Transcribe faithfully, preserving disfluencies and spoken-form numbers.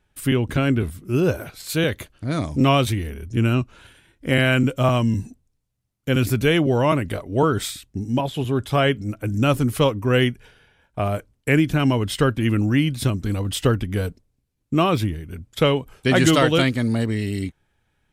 feel kind of ugh, sick, oh. nauseated, you know? And um, and as the day wore on, it got worse. Muscles were tight, and nothing felt great. Uh, anytime I would start to even read something, I would start to get nauseated. So Did I you Googled start it. thinking maybe